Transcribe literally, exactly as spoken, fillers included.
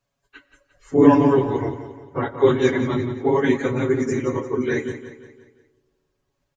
Furono loro a raccogliere a malincuore i cadaveri dei loro colleghi.